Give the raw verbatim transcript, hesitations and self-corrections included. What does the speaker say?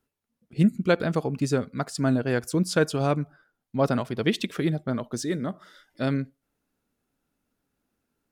hinten bleibt, einfach um diese maximale Reaktionszeit zu haben. War dann auch wieder wichtig für ihn, hat man dann auch gesehen. Ne? Ähm,